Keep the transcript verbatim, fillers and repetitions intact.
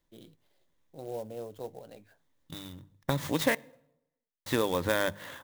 我没有做过那个。嗯，那福签，记得我在